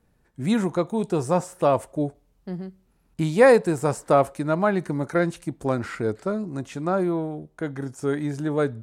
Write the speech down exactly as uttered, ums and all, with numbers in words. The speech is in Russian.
вижу какую-то заставку, угу. и я этой заставки на маленьком экранчике планшета начинаю, как говорится, изливать